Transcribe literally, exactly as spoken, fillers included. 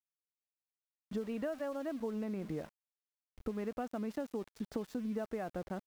जो रीडर्स है उन्होंने बोलने नहीं दिया। तो मेरे पास हमेशा सोशल मीडिया पे आता था